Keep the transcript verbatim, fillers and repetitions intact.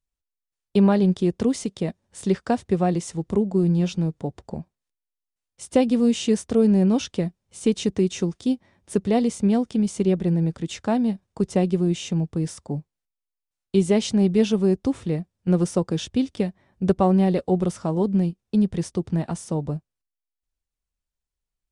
И маленькие трусики слегка впивались в упругую нежную попку. Стягивающие стройные ножки, сетчатые чулки цеплялись мелкими серебряными крючками к утягивающему пояску. Изящные бежевые туфли на высокой шпильке дополняли образ холодной и неприступной особы.